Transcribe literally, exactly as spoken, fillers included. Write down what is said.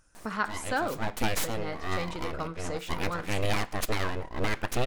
Perhaps so, Peter said, changing the conversation at once.